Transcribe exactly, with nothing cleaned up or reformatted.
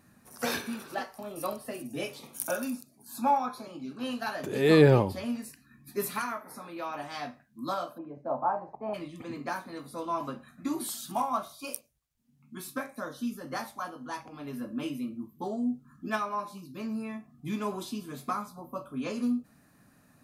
Say peace, black queen. Don't say bitch. At least small changes. We ain't gotta big changes. It's hard for some of y'all to have love for yourself. I understand that you've been indoctrinated for so long, but do small shit. Respect her. She's a. That's why the black woman is amazing. You fool. You know how long she's been here. You know what she's responsible for creating.